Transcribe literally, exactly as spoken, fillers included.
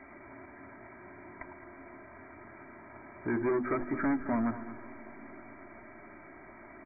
There's the old trusty transformer.